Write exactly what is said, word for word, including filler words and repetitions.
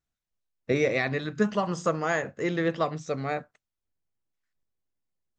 هي يعني اللي بتطلع من السماعات، ايه اللي بيطلع من السماعات؟